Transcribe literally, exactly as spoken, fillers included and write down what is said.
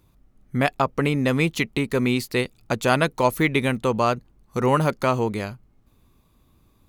ਮੈਂ ਆਪਣੀ ਨਵੀਂ ਚਿੱਟੀ ਕਮੀਜ਼ 'ਤੇ ਅਚਾਨਕ ਕੌਫੀ ਡਿੱਗਣ ਤੋਂ ਬਾਅਦ ਰੋਣ ਹੱਕਾ ਹੋ ਗਿਆ।